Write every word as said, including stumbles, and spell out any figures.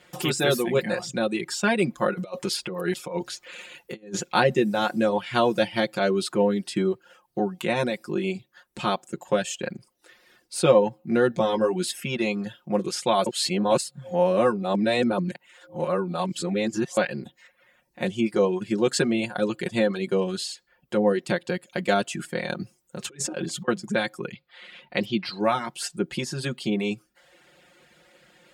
was there the witness. Going. Now, the exciting part about the story, folks, is I did not know how the heck I was going to organically pop the question. So, Nerd Bomber was feeding one of the sloths, and he go, he looks at me, I look at him, and he goes, "Don't worry, Tech-Tech, I got you, fam." That's what he said, his words exactly. And he drops the piece of zucchini